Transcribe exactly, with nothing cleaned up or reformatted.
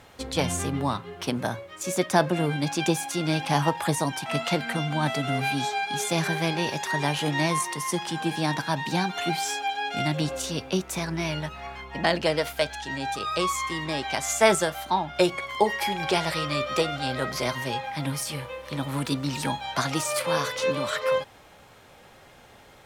Jess et moi, Kimber. Si ce tableau n'était destiné qu'à représenter que quelques mois de nos vies, il s'est révélé être la genèse de ce qui deviendra bien plus, une amitié éternelle. Et malgré le fait qu'il n'était estimé qu'à seize francs et qu'aucune galerie n'ait daigné l'observer, à nos yeux, il en vaut des millions par l'histoire qu'il nous raconte.